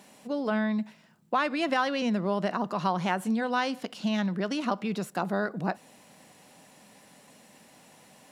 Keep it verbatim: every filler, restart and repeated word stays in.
We'll learn why reevaluating the role that alcohol has in your life can really help you discover what